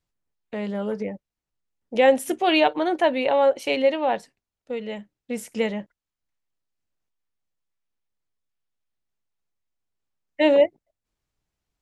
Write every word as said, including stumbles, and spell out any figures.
Öyle olur ya. Yani spor yapmanın tabii ama şeyleri var. Böyle riskleri. Evet.